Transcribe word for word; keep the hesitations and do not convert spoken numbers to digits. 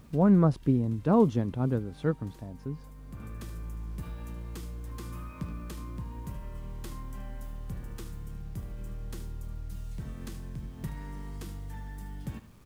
One must be indulgent under the circumstances.